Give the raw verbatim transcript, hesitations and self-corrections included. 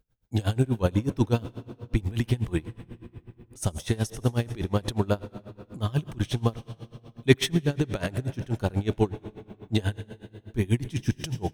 ഞാനൊരു വലിയ തുക പിൻവലിക്കാൻ പോയി. സംശയാസ്പദമായ പെരുമാറ്റമുള്ള നാല് പുരുഷന്മാർ ലക്ഷ്യമില്ലാതെ ബാങ്കിന് ചുറ്റും കറങ്ങിയപ്പോൾ ഞാൻ പേടിച്ചു ചുറ്റും നോക്കി.